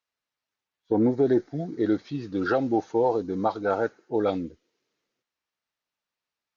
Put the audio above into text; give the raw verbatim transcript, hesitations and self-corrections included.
Son nouvel époux est le fils de Jean Beaufort et de Margaret Holland.